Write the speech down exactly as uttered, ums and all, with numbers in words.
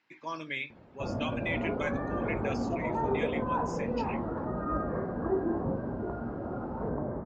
The economy was dominated by the coal industry for nearly one century.